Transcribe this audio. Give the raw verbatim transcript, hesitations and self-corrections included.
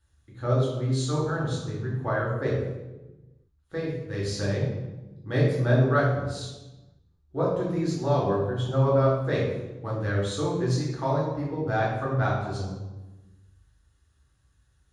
because we so earnestly require faith. Faith, they say, makes men reckless. What do these law workers know about faith when they are so busy calling people back from baptism?